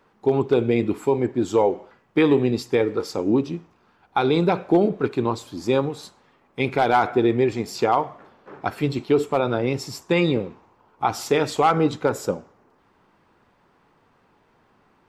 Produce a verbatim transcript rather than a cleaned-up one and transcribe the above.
como também do Famepsol pelo Ministério da Saúde, além da compra que nós fizemos em caráter emergencial, a fim de que os paranaenses tenham acesso à medicação.